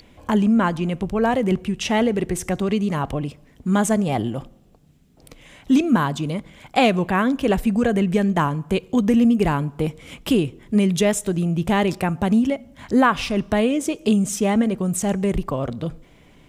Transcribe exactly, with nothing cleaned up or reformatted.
all'immagine popolare del più celebre pescatore di Napoli, Masaniello. L'immagine evoca anche la figura del viandante o dell'emigrante che, nel gesto di indicare il campanile, lascia il paese e insieme ne conserva il ricordo.